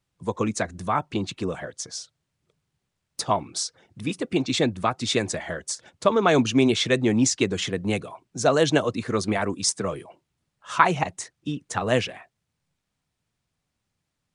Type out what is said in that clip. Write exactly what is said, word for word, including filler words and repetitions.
w okolicach dwa przecinek pięć kiloherców. Toms dwieście pięćdziesiąt dwa tysiące herców. Tomy mają brzmienie średnio niskie do średniego, zależne od ich rozmiaru i stroju. Hi-hat i talerze.